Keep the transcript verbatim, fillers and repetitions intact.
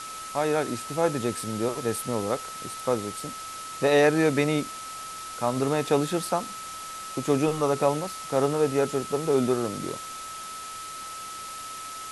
Hayır hayır istifa edeceksin diyor resmi olarak. İstifa edeceksin. Ve eğer diyor beni kandırmaya çalışırsan bu çocuğun da da kalmaz. Karını ve diğer çocuklarını da öldürürüm diyor.